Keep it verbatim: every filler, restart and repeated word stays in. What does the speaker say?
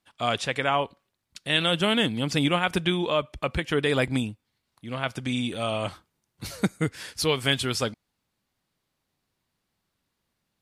uh, check it out and uh, join in. You know what I'm saying? You don't have to do a, a picture a day like me. You don't have to be uh, so adventurous like